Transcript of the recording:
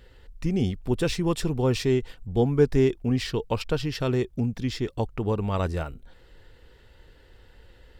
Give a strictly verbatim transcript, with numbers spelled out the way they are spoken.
তিনি পঁচাশি বছর বয়সে বোম্বেতে উনিশশো অষ্টাশি সালে ঊনত্রিশে অক্টোবর মারা যান।